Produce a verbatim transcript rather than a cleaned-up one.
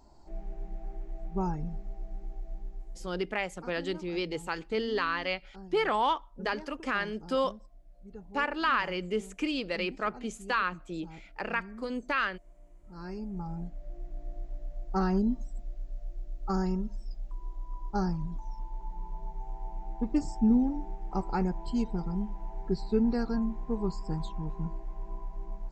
Vai. Sono depressa, poi la gente mi vede saltellare, però d'altro canto parlare, descrivere i propri stati, raccontando Einmal. Eins, eins, eins. Du bist nun auf einer tieferen, gesünderen Bewusstseinsstufe.